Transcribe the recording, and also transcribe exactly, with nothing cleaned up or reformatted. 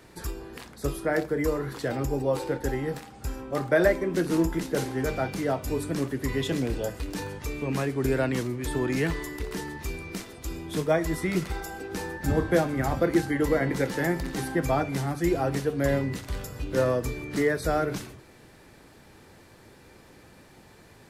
Subscribe करिए और channel को वॉच करते रहिए और बेल आइकन पे ज़रूर क्लिक कर दीजिएगा ताकि आपको उसका नोटिफिकेशन मिल जाए। तो हमारी गुड़िया रानी अभी भी सो रही है। सो गाइस, इसी नोट पे हम यहाँ पर इस वीडियो को एंड करते हैं। इसके बाद यहाँ से ही आगे जब मैं के एस आर